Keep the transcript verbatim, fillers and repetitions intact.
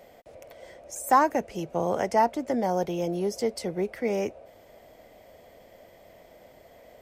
Saga people adapted the melody and used it to recreate